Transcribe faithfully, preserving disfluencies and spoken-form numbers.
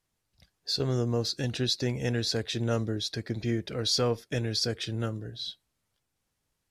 Some of the most interesting intersection numbers to compute are self-intersection numbers.